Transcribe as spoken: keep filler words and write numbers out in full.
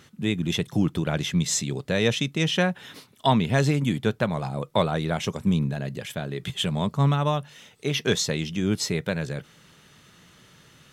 végül is egy kulturális misszió teljesítése, amihez én gyűjtöttem alá, aláírásokat minden egyes fellépésem alkalmával, és össze is gyűlt szépen ezer